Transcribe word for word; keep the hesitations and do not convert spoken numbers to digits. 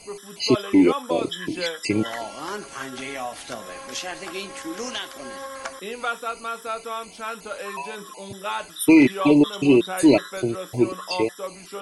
به فوتبال ایران باز میشه. واقعا پنجه آفتابه، به شرطی که این طولو نکنه. این وسط مسطح هم چند تا ایجنت اونقدر خیابون منتهی فدراسیون آفتابی شد